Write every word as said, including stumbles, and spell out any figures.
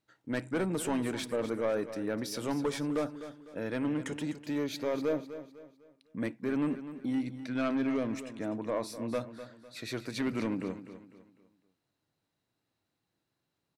McLaren da son yarışlarda gayet iyi. Yani biz sezon başında e, Renault'un kötü gittiği yarışlarda McLaren'ın iyi gittiği dönemleri görmüştük. Yani burada aslında şaşırtıcı bir durumdu.